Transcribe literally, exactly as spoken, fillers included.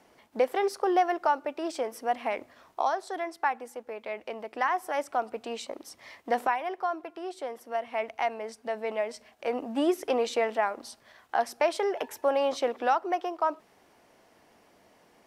Different school level competitions were held. All students participated in the class-wise competitions. The final competitions were held amidst the winners in these initial rounds. A special exponential clock-making competition